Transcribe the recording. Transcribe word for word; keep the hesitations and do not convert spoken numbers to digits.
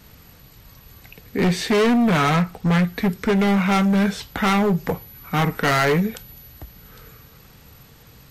Es i yna ac mae tipyn o hanes pawb ar gael.